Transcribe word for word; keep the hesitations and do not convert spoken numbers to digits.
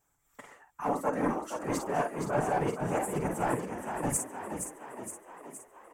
Außerdem spricht er in seiner richtigen Zeit als